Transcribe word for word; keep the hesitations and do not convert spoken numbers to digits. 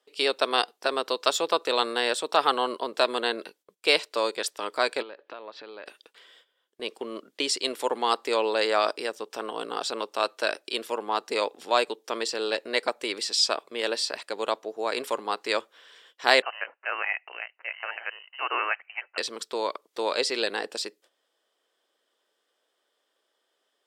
Jo tämä, tämä tota, sotatilanne, ja sotahan on, on tämmöinen kehto oikeastaan kaikelle tällaiselle niin kuin disinformaatiolle ja, ja tota noina, sanotaan, että informaatiovaikuttamiselle negatiivisessa mielessä ehkä voidaan puhua informaatiohäiriöstä. Esimerkiksi tuo, tuo esille näitä sit